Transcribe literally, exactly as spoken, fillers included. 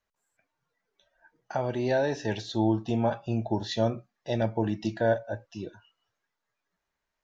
Habría de ser su última incursión en la política activa.